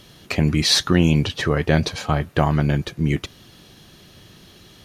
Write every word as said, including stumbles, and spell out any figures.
can be screened to identify dominant mutations.